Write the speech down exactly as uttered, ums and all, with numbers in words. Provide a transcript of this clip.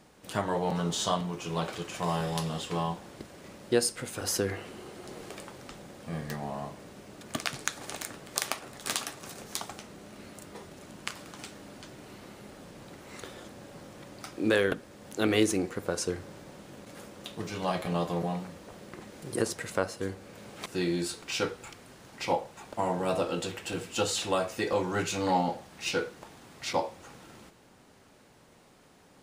Camerawoman's son, would you like to try one as well? Yes, Professor. Here you are. They're amazing, Professor. Would you like another one? Yes, Professor. These Chip Chop are rather addictive, just like the original Chip Chop.